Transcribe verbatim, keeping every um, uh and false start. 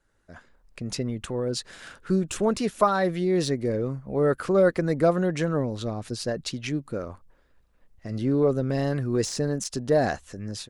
continued Torres, who twenty-five years ago were a clerk in the Governor General's office at Tijuco. And you are the man who was sentenced to death in this